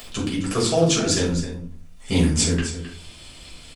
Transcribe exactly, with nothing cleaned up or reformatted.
to keep the soldiers in, he answered.